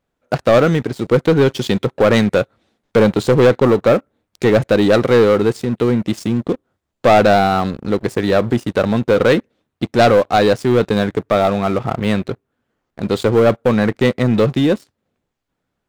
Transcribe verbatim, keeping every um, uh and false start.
hasta ahora mi presupuesto es de ochocientos cuarenta, pero entonces voy a colocar que gastaría alrededor de ciento veinticinco para um, lo que sería visitar Monterrey. Y claro, allá sí voy a tener que pagar un alojamiento. Entonces voy a poner que en dos días